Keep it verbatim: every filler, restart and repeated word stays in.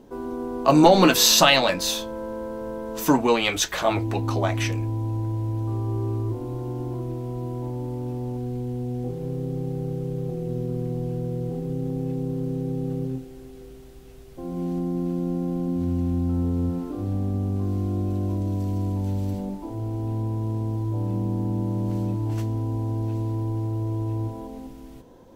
A moment of silence for Williams' comic book collection.